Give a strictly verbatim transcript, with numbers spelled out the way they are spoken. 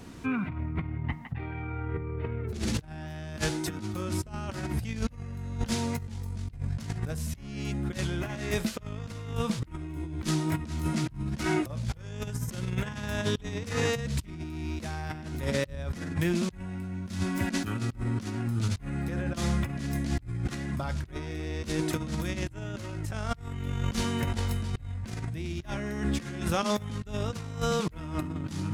Octopus are few, the secret life of Blue, a personality I never knew. Get it on, Margaret away the tongue, the archers on the